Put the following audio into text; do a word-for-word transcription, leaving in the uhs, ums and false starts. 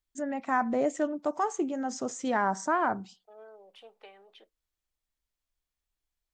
na minha cabeça, eu não tô conseguindo associar, sabe? Hum, te entendo. te-